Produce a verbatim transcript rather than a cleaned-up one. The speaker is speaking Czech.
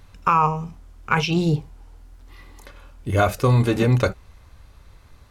a, a žijí. Já v tom vidím tak